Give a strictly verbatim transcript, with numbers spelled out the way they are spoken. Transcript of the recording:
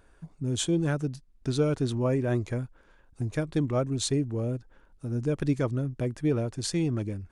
No sooner had the deserters weighed anchor than Captain Blood received word that the Deputy Governor begged to be allowed to see him again.